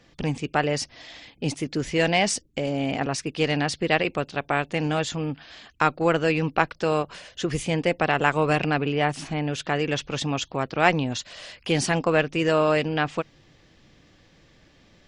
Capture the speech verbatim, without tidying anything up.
principales instituciones eh, a las que quieren aspirar, y por otra parte no es un acuerdo y un pacto suficiente para la gobernabilidad en Euskadi los próximos cuatro años. Quienes se han convertido en una fuerza